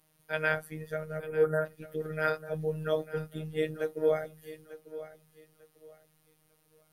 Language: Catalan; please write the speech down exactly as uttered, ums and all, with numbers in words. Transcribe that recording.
Anar fins a una corona i tornar amb un nou contingent de croats.